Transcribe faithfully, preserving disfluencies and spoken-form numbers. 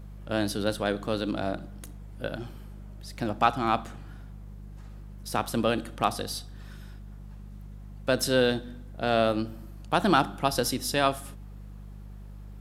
Uh, and so that's why we call them uh, uh, it's kind of a bottom-up subsymbolic process. But uh, um, bottom-up process itself